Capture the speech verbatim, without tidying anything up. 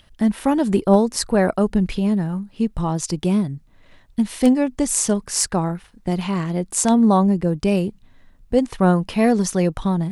In front of the old square open piano, he paused again, and fingered the silk scarf that had, at some long ago date, been thrown carelessly upon it.